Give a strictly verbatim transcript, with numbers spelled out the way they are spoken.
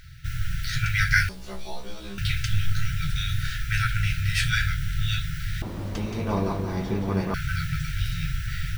คือมันมีอาการกระเพาะด้วยเลยกินตัวครบแล้วก็เมลาโทนินที่ช่วยแบบให้นอนหลับง่ายขึ้นคนไหนนอน